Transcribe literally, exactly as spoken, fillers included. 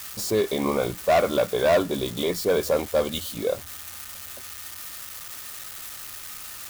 en un altar lateral de la iglesia de Santa Brígida.